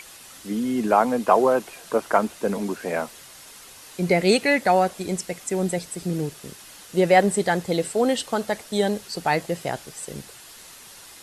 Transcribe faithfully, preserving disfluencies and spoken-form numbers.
Wie lange dauert das Ganze denn ungefähr? In der Regel dauert die Inspektion sechzig Minuten. Wir werden Sie dann telefonisch kontaktieren, sobald wir fertig sind.